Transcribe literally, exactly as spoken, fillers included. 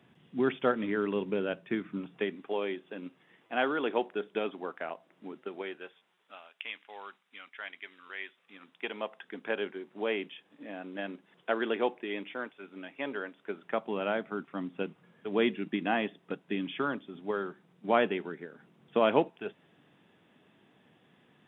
we're starting to hear a little bit of that too from the state employees, and, and I really hope this does work out with the way this uh, came forward. You know, trying to give them a raise, you know, get them up to competitive wage, and then I really hope the insurance isn't a hindrance, because a couple that I've heard from said the wage would be nice, but the insurance is where why they were here. So I hope this